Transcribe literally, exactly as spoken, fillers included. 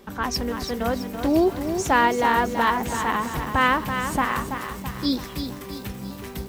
Kasunod-sunod, tu sa labasa pa sa i.